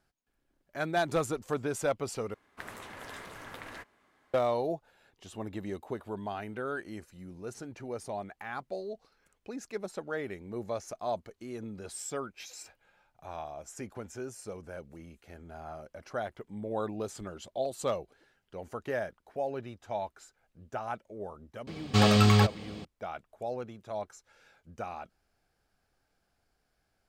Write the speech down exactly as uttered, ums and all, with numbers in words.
And that does it for this episode. So, just want to give you a quick reminder, if you listen to us on Apple, please give us a rating. Move us up in the search uh, sequences so that we can uh, attract more listeners. Also, don't forget, quality talks dot org, w w w dot quality talks dot org.